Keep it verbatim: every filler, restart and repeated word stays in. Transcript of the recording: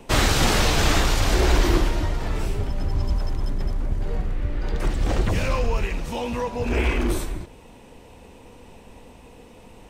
You know what invulnerable means?